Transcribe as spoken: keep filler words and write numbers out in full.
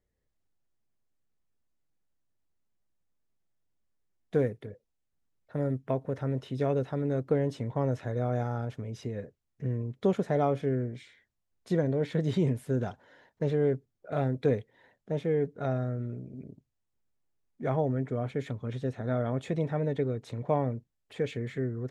对对，他们包括他们提交的他们的个人情况的材料呀，什么一些，嗯，多数材料是是基本都是涉及隐私的，但是，嗯，对，但是，嗯，然后我们主要是审核这些材料，然后确定他们的这个情况确实是如